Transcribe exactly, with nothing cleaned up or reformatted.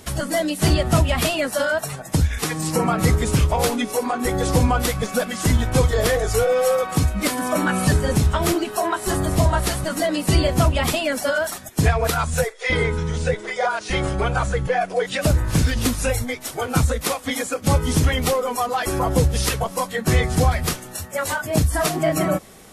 So let me see you throw your hands up. This is for my niggas, only for my niggas, for my niggas. Let me see you throw your hands up. This is for my sisters, only for my sisters, for my sisters. Let me see you throw your hands up. Now when I say pig, you say B I G. When I say bad boy killer, then you say me. When I say puffy, it's a puffy scream word on my life. I wrote this shit my fucking big's wife. Now I've been told that little